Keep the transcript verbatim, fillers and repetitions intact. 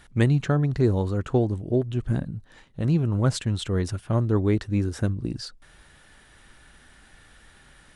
Many charming tales are told of old Japan, and even Western stories have found their way to these assemblies.